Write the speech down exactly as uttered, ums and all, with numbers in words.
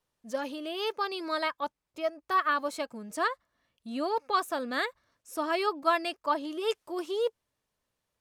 जहिले पनि मलाई अत्यन्त आवश्यक हुन्छ, यो पसलमा सहयोग गर्ने कहिल्यै कोही